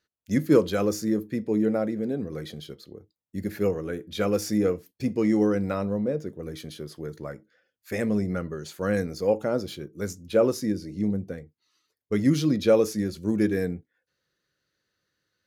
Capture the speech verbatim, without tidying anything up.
You feel jealousy of people you're not even in relationships with. You can feel rela- jealousy of people you were in non-romantic relationships with, like family members, friends, all kinds of shit. Let's, jealousy is a human thing. But usually jealousy is rooted in